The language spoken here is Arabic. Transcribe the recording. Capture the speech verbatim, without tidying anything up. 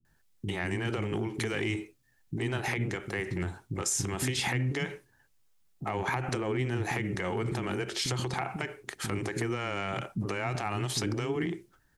يعني نقدر نقول كده ايه، لينا الحجة بتاعتنا، بس مفيش حجة. او حتى لو لينا الحجة وانت ما قدرتش تاخد حقك، فانت كده ضيعت على نفسك دوري.